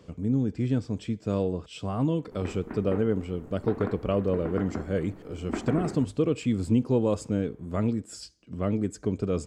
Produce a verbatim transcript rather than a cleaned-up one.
Minulý týždeň som čítal článok a že teda neviem, že nakoľko je to pravda, ale verím, že hej, že v štrnástom storočí vzniklo vlastne v, Anglic, v anglickom teda